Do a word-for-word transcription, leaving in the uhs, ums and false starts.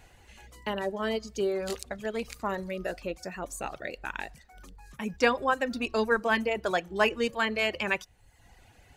And I wanted to do a really fun rainbow cake to help celebrate that. I don't want them to be over blended, but like lightly blended, and I